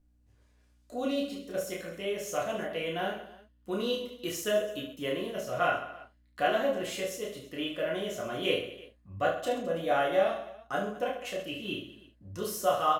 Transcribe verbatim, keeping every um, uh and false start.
कूलीचित्रस्य कृते सहनटेन पुनीत् इस्सर् इत्यनेन सह कलहदृश्यस्य चित्रीकरणे समये बच्चन् वर्याय अन्त्रक्षतिः दुस्सहा